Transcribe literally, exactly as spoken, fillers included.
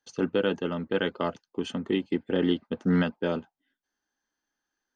Sarnastel peredel on perekaart, kus on kõigi pereliikmete nimed peal.